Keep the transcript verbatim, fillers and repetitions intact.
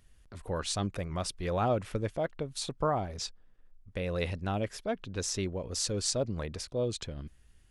Of course, something must be allowed for the effect of surprise. Bailey had not expected to see what was so suddenly disclosed to him.